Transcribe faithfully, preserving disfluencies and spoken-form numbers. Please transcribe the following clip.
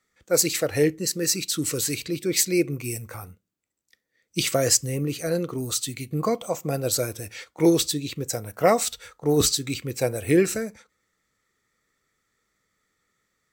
dass ich verhältnismäßig zuversichtlich durchs Leben gehen kann. Ich weiß nämlich einen großzügigen Gott auf meiner Seite, großzügig mit seiner Kraft, großzügig mit seiner Hilfe,